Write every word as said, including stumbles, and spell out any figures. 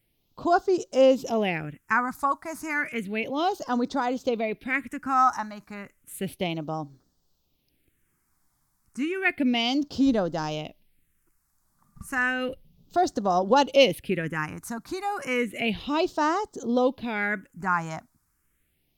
Coffee is allowed. Our focus here is weight loss, and we try to stay very practical and make it sustainable. Do you recommend keto diet? So, first of all, what is keto diet? So, keto is a high-fat, low-carb diet.